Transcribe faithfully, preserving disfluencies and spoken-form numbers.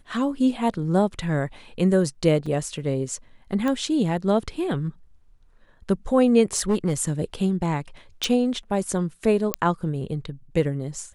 how he had loved her in those dead yesterdays, and how she had loved him. The poignant sweetness of it came back, changed by some fatal alchemy into bitterness.